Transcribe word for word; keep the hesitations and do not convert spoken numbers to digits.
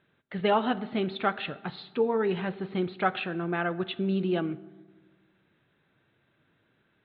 because they all have the same structure. A story has the same structure no matter which medium